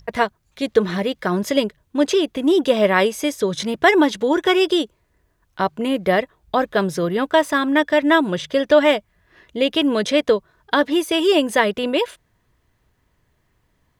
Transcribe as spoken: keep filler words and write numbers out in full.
था कि तुम्हारी काउंसलिंग मुझे इतनी गहराई से सोचने पर मजबूर करेगी। अपने डर और कमज़ोरियों का सामना करना मुश्किल तो है, लेकिन मुझे तो अभी से ही एंग्ज़ायटी में